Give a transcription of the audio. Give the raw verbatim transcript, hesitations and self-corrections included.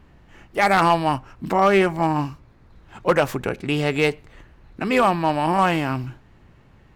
Gyere, mama, baj van. Odafutott, lihegett. Na mi van, mama, halljam?